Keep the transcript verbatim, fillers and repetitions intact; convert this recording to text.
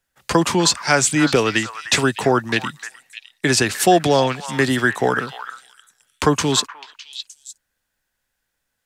Pro Tools has the ability to record MIDI. It is a full-blown MIDI recorder. Pro Tools